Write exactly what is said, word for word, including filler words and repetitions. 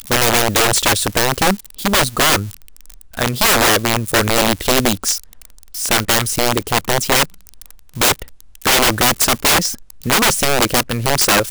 When I went downstairs to thank him, he was gone, and he had been for nearly three weeks, sometimes seeing the captain's yacht, but to our great surprise, never seeing the captain himself.